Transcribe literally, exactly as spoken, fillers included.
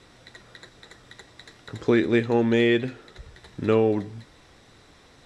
Completely homemade, no